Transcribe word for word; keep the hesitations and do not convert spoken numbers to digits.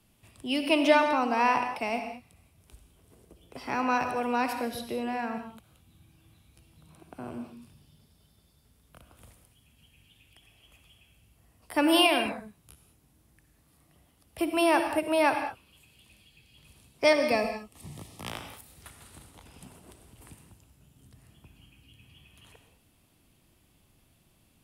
You can jump on that, okay. How am I, what am I supposed to do now? Um, come here. Pick me up, pick me up. There we go.